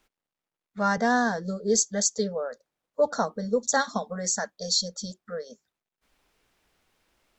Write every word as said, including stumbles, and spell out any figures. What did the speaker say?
วาดา ลูอิส และสตีเวิร์ตพวกเขาเป็นลูกจ้างของบริษัทเอเชียทีคบรีด